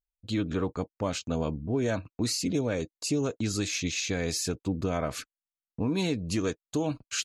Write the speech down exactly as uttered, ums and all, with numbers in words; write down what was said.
для рукопашного боя, усиливая тело и защищаясь от ударов. Умеет делать то, что